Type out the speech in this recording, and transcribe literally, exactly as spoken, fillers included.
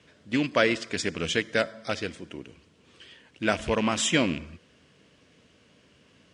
de un país que se proyecta hacia el futuro. La formación